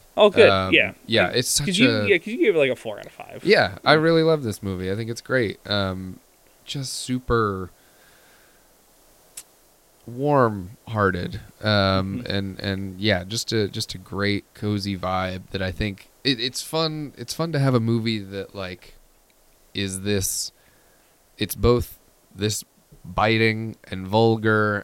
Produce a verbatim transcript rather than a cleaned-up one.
Oh, good. Um, yeah. Yeah, it's such could you, a... Yeah, could you give it like a four out of five? Yeah, I really love this movie. I think it's great. Um, just super warm-hearted. Um, mm-hmm. and, and yeah, just a, just a great, cozy vibe that I think... It, it's fun. It's fun to have a movie that, like, is this... It's both this biting and vulgar